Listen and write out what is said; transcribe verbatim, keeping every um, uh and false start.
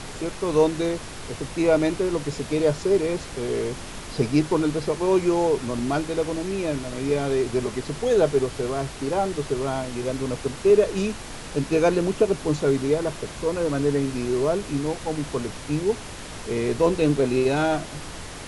¿cierto? Donde efectivamente lo que se quiere hacer es eh, seguir con el desarrollo normal de la economía en la medida de, de lo que se pueda, pero se va estirando, se va llegando a una frontera, y entregarle mucha responsabilidad a las personas de manera individual y no como un colectivo, eh, donde en realidad